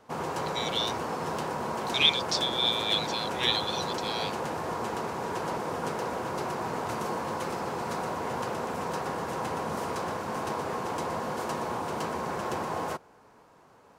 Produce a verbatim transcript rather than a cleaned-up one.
그거랑 그라노트 영상 올리려고 하거든.